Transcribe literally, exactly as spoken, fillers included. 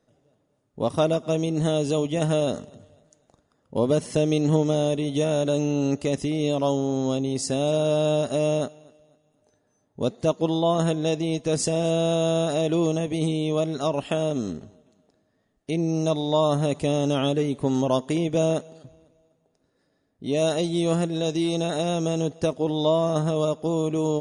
وخلق منها زوجها وبث منهما رجالا كثيرا ونساء واتقوا الله الذي تساءلون به والأرحام إن الله كان عليكم رقيبا يا أيها الذين آمنوا اتقوا الله وقولوا